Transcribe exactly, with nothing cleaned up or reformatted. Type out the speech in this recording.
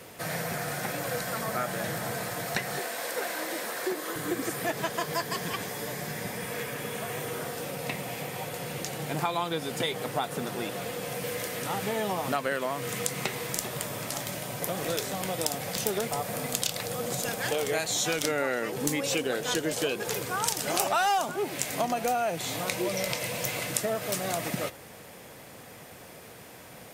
My bad. And how long does it take, approximately? Not very long. Not very long. Oh, some of the sugar. Oh, the sugar? Sugar. That's sugar. We need sugar. Sugar's good. Oh! Oh my gosh. Be careful now because